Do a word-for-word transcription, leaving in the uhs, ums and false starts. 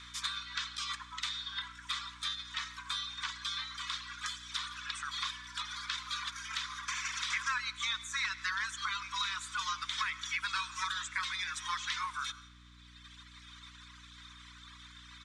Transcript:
Even though water's coming and it's washing over.